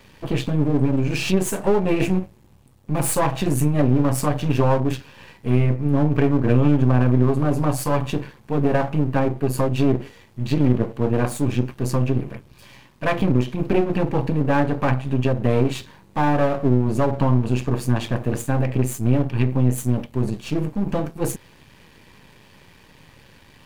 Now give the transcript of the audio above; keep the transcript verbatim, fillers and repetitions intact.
uma questão envolvendo justiça, ou mesmo uma sortezinha ali, uma sorte em jogos, é, não um prêmio grande, maravilhoso, mas uma sorte poderá pintar para o pessoal de, de Libra, poderá surgir para o pessoal de Libra. Para quem busca emprego, tem oportunidade a partir do dia dez, para os autônomos, os profissionais de carteira assinada, crescimento, reconhecimento positivo, contanto que você